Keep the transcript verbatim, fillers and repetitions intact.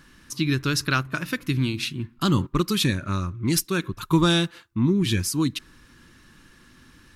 kde to je zkrátka efektivnější. Ano, protože město jako takové může svoji